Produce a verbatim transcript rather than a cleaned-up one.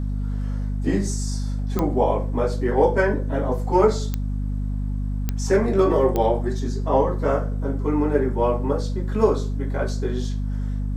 These two valves must be open, and of course semilunar valve, which is aorta and pulmonary valve, must be closed because there is